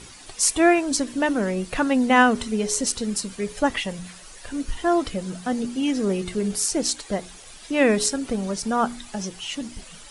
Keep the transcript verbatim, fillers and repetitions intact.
Stirrings of memory, coming now to the assistance of reflection, compelled him uneasily to insist that here something was not as it should be.